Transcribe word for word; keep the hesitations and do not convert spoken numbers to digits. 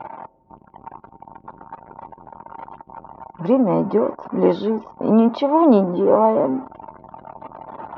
Время идет, лежит, и ничего не делаем.